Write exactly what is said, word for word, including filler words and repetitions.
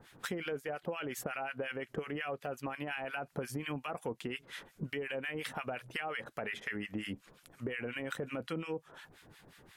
خې له زیاتوالي سره د وکټوریا او تازمانیا ایالت په ځینو برخو کې بیړنۍ خبرتیاوې خپرې شوې دي. بیړنۍ خدمتونو